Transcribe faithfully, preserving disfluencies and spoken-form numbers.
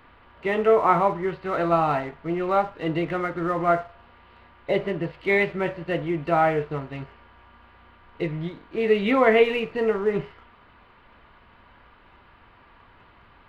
Kendall, I hope you're still alive. When you left and didn't come back to Roblox, it sent the scariest message that you died or something. If you, either you or Haley send a ring.